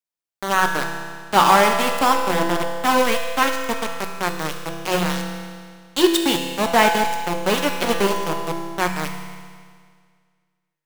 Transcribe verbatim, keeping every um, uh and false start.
However, the R and D software that accelerates scientific discovery is A I. Each week, we'll dive into the latest innovations in discovery.